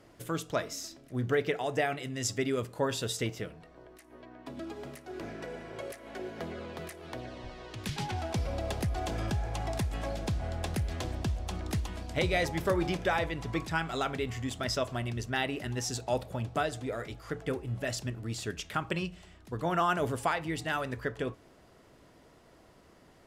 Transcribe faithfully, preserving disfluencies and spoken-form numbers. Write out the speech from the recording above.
First place. We break it all down in this video, of course, so stay tuned. Hey guys, before we deep dive into big time, allow me to introduce myself. My name is Maddie, and this is Altcoin Buzz. We are a crypto investment research company. We're going on over five years now in the crypto